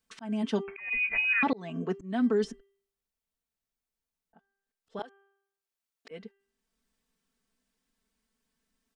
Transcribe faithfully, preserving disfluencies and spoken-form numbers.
financial modeling with numbers plus